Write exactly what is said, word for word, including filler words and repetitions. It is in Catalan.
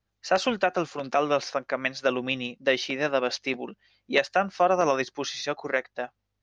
S'ha soldat el frontal dels tancaments d'alumini d'eixida de vestíbul i estan fora de la disposició correcta.